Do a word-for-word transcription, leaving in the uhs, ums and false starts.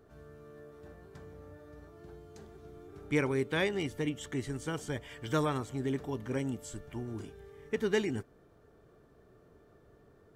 Первая тайна, историческая сенсация, ждала нас недалеко от границы Тувы. Это долина